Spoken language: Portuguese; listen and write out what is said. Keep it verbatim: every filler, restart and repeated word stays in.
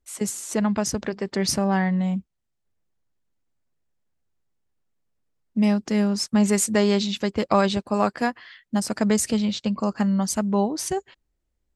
Você não passou protetor solar, né? Meu Deus, mas esse daí a gente vai ter. Ó, já coloca na sua cabeça que a gente tem que colocar na nossa bolsa